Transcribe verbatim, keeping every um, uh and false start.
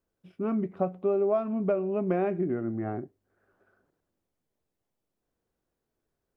açısından bir katkıları var mı? Ben onu merak ediyorum yani.